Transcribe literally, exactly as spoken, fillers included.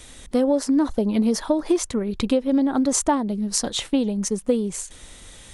There was nothing in his whole history to give him an understanding of such feelings as these.